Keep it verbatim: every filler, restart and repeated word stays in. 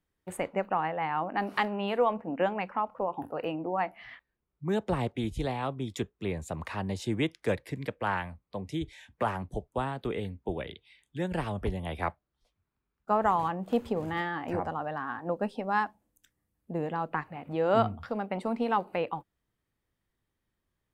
เสร็จเรียบร้อยแล้วนั้นอันนี้รวมถึงเรื่องในครอบครัวของตัวเองด้วยเมื่อปลายปีที่แล้วมีจุดเปลี่ยนสำคัญในชีวิตเกิดขึ้นกับปรางตรงที่ปรางพบว่าตัวเองป่วยเรื่องราวมันเป็นยังไงครับก็ร้อนที่ผิวหน้าอยู่ตลอดเวลาหนูก็คิดว่าหรือเราตากแดดเยอะคือมันเป็นช่วงที่เราไปออก